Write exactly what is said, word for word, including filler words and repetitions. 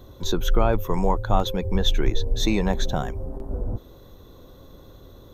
Subscribe for more cosmic mysteries. See you next time.